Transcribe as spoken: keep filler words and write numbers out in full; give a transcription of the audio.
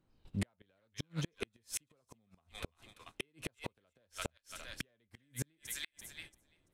Gabi la raggiunge e gesticola come un matto. Erika scuote la testa. Pierre Grizzly